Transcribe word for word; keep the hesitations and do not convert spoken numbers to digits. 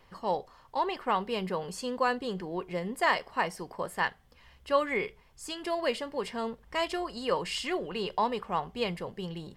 后 Omicron 变种新冠病毒仍在快速扩散。周日，新州卫生部称，该州已有十五例 Omicron 变种病例，